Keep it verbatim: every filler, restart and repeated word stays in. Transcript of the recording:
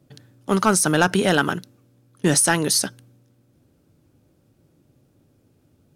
on kanssamme läpi elämän, myös sängyssä.